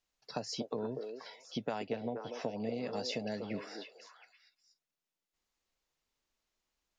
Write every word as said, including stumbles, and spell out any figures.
Tracy Howe, qui part également pour former Rational Youth.